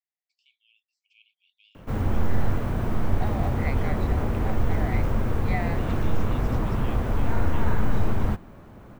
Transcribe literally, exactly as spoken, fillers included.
Oh, okay, gotcha. All right. Yeah.